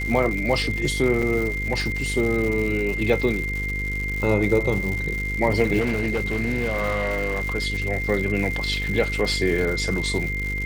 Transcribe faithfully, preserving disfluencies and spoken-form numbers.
Moi, moi, je suis plus, euh, moi, je suis plus euh, rigatoni. Ah, rigatone, ok. Moi, j'aime j'aime le rigatoni. Euh, après, si je dois en choisir une en particulier, tu vois, c'est euh, celle au saumon.